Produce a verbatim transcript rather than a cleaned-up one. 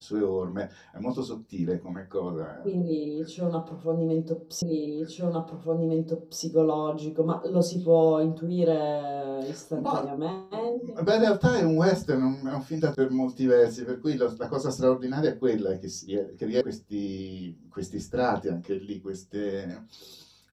sue orme, è molto sottile come cosa. Quindi c'è un approfondimento, c'è un approfondimento psicologico, ma lo si può intuire istantaneamente? Ma, beh, in realtà è un western, un, è un film per molti versi, per cui lo, la cosa straordinaria è quella che si che riesce questi, questi strati, anche lì, queste...